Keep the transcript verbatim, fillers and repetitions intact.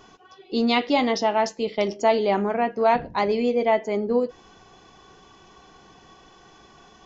Iñaki Anasagasti jeltzaile amorratuak adibideratzen du taldearen egoera.